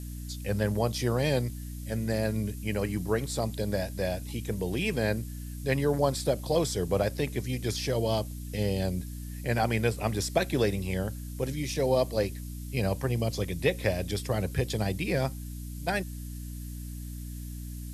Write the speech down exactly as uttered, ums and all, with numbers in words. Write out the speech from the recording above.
And then once you're in, and then, you know, you bring something that, that he can believe in, then you're one step closer. But I think if you just show up and, and I mean, this, I'm just speculating here, but if you show up like, you know, pretty much like a dickhead, just trying to pitch an idea, nine